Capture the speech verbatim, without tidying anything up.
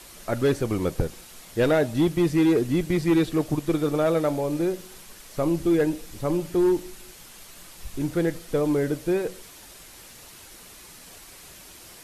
Advisable method. ஏன்னா GB சீரிய GB சீரியஸில் கொடுத்துருக்கிறதுனால நம்ம வந்து some to N some to infinite term எடுத்து